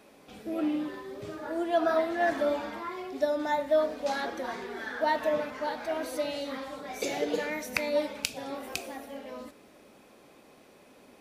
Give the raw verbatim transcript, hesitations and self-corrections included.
Un, uno más uno, dos. Dos más dos, cuatro. Cuatro más cuatro, seis. Seis más seis, dos.